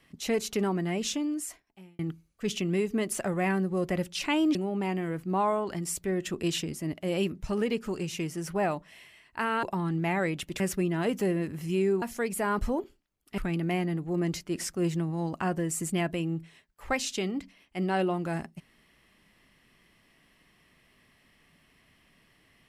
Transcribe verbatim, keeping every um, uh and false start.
church denominations and Christian movements around the world that have changed all manner of moral and spiritual issues and even political issues as well uh, on marriage. Because we know the view, for example, between a man and a woman to the exclusion of all others is now being questioned and no longer